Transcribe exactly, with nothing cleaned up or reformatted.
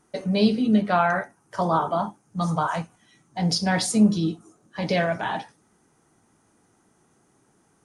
Navy Nagar, Colaba, Mumbai and Narsingi, Hyderabad.